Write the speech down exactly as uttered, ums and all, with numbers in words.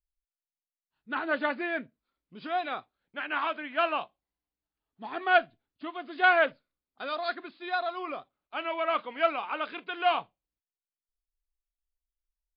نحن جاهزين. مشينا. نحن حاضرين. يلا محمد شوف انت جاهز. انا راكب السيارة الاولى. انا وراكم. يلا على خيرة الله.